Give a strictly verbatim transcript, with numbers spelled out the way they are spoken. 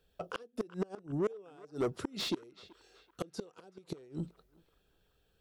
I did not realize and appreciate until I became